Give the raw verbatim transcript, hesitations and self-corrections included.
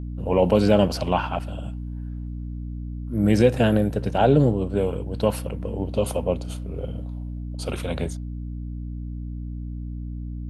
ولو باظت انا بصلحها. ف ميزاتها يعني انت بتتعلم وب- وبتوفر وبتوفر برضه في مصاريف الاجازه.